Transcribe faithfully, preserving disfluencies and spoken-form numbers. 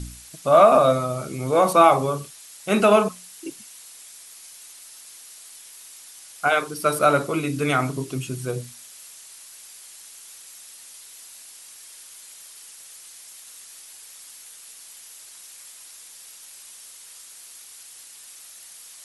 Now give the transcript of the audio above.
اه الموضوع صعب برضه. انت برضه. انا بس اسالك، قول لي الدنيا عندكم بتمشي ازاي؟